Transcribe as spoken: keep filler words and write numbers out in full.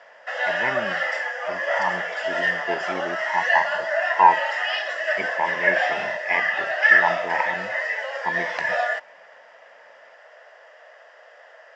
and then it comes during the early part of the course examination at the Long Branch Commission.